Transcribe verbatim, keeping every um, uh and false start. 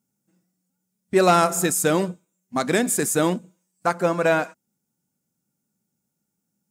pela sessão, uma grande sessão da Câmara